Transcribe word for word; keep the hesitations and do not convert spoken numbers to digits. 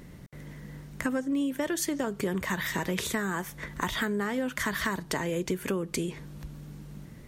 Cafodd nifer o swyddogion carchar eu lladd a rhannau o'r carchardai eu difrodi.